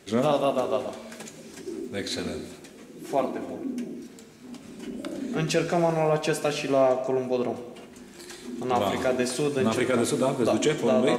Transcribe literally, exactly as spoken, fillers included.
Da, da, da, da, da. Excelent. Foarte bun. Încercăm anul acesta și la Columbodrom. În Africa da. de Sud. În Africa de Sud, da? Veți da, duce? Da, da,